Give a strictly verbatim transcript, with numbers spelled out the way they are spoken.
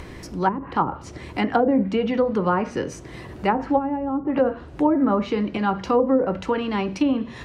laptops, and other digital devices. That's why I authored a board motion in October of twenty nineteen